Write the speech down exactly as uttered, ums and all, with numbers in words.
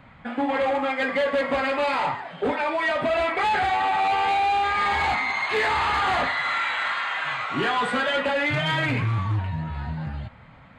Número uno en el gueto en Panamá. Una bulla para Mero. ¡Dios! Y a Oceleta D J.